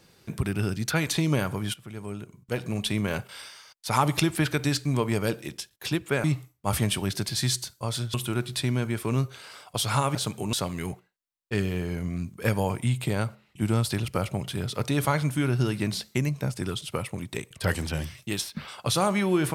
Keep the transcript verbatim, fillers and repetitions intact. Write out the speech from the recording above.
på det, der hedder de tre temaer, hvor vi selvfølgelig har valgt nogle temaer. Så har vi klipfiskerdisken, hvor vi har valgt et klip hver. Vi Mafiaens Jurister til sidst også støtter de temaer, vi har fundet. Og så har vi som under, som jo øh, er, hvor I kære lyttere stiller spørgsmål til os. Og det er faktisk en fyr, der hedder Jens Henning, der stiller os et spørgsmål i dag. Tak, Jens Henning. Yes. Og så har vi jo